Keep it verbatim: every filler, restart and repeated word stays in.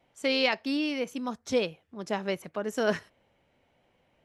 Sí, aquí decimos che muchas veces, por eso